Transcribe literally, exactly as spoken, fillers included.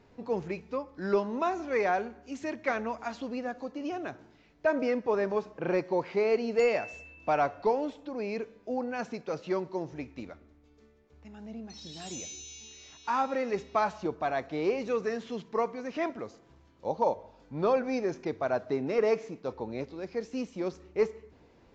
un conflicto lo más real y cercano a su vida cotidiana. También podemos recoger ideas para construir una situación conflictiva de manera imaginaria. Abre el espacio para que ellos den sus propios ejemplos. Ojo, no olvides que para tener éxito con estos ejercicios es